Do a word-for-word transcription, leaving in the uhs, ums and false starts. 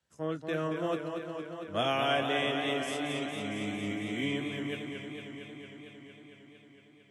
יכולת תהומות מעלה נשיאים